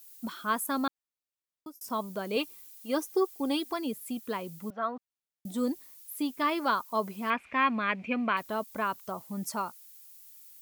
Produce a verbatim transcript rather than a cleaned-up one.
भाषामा शब्दले यस्तो कुनै पनि सिपलाई बुझाउँछ जुन सिकाइ वा अभ्यासका माध्यमबाट प्राप्त हुन्छ।